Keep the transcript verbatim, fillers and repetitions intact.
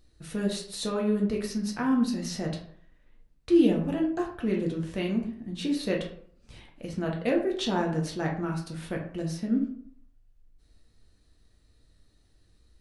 I first saw you in Dixon's arms, I said, "Dear, what an ugly little thing." And she said, "It's not every child that's like Master Fred, bless him."